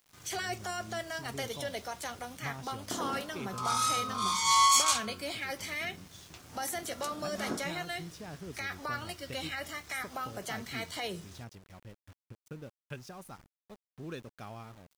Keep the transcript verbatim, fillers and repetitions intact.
ឆ្លើយតបទៅនឹងអតិថិជនដែលគាត់ចង់ដឹងថាបងថយនឹងមិនបងថេនឹងមកបងអានេះគេហៅថាបើសិនជាបងមើលតែចេះណាការបងនេះគឺគេហៅថាការបងប្រចាំខែថេ真的很潇洒，湖垒都高啊。